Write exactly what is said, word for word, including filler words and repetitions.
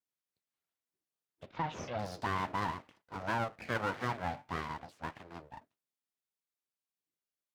Potassium is diabetic. A low carbohydrate diet is recommended.